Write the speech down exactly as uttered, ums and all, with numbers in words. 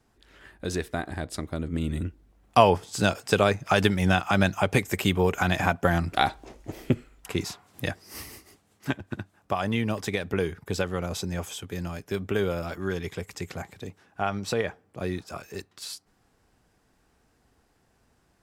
As if that had some kind of meaning. Oh, no, did I? I didn't mean that. I meant I picked the keyboard and it had brown ah. keys. Yeah. But I knew not to get blue because everyone else in the office would be annoyed. The blue are like really clickety-clackety. Um, so yeah, I, I it's...